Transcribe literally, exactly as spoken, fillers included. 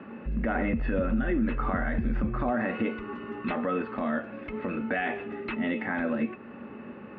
got into, not even a car accident, some car had hit my brother's car from the back, and it kind of like